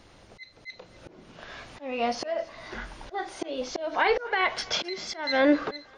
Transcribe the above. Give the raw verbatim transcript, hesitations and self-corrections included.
There we go. So let's see. So if I go back to two seven.